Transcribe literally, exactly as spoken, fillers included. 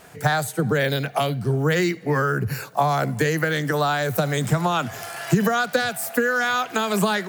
Pastor Brandon, a great word on David and Goliath. I mean, come on. He brought that spear out, and I was like,